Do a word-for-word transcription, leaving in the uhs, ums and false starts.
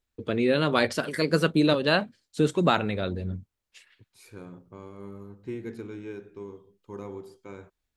तो पनीर है ना, व्हाइट सा हल्का हल्का सा पीला हो जाए, तो इसको बाहर निकाल देना। अच्छा, अ, ठीक है, चलो ये तो थोड़ा बहुत इसका है।